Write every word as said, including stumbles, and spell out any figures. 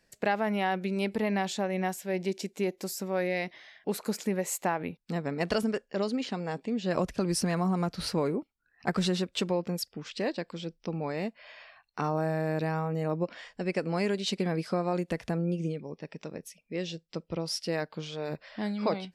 správania, aby neprenášali na svoje deti tieto svoje úzkostlivé stavy. Neviem, ja teraz rozmýšľam nad tým, že odkiaľ by som ja mohla mať tú svoju, akože, že čo bol ten spúšťač, akože to moje, ale reálne, lebo napríklad moji rodičia, keď ma vychovávali, tak tam nikdy nebolo takéto veci. Vieš, že to proste akože ani choď,